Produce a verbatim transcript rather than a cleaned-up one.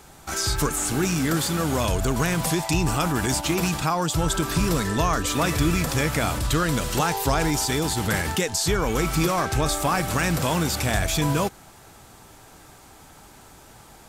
For three years in a row, the Ram fifteen hundred is J D Power's most appealing large light-duty pickup. During the Black Friday sales event, get zero A P R plus five grand bonus cash and no